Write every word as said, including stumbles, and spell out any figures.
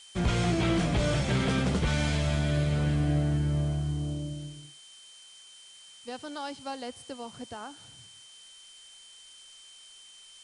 Wer von euch war letzte Woche da?